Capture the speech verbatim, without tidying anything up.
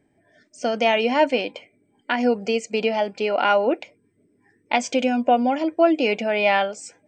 So there you have it. I hope this video helped you out. Stay tuned for more helpful tutorials.